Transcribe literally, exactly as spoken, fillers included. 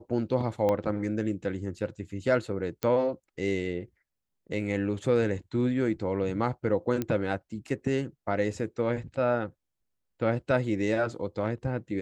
puntos a favor también de la inteligencia artificial, sobre todo eh, en el uso del estudio y todo lo demás. Pero cuéntame, ¿a ti qué te parece toda esta, todas estas ideas o todas estas actividades